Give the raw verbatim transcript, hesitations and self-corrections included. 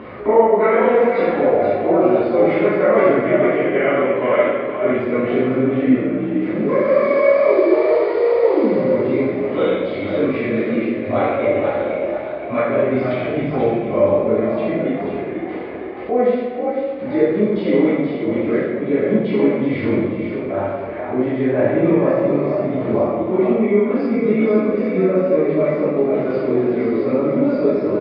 Po galeriście po Boże, z tą środkawą białe się jadą kolej, a i stąd się wrócili. Dzięki, są się jakiś market. Market jest people, bo jest people. Hoje, dia vinte e oito, dia vinte e oito de junho, hoje é dia da renovação espiritual. Hoje eu pesquisei e eu pesquisei bastante, mas são poucas as coisas que eu sou, não sou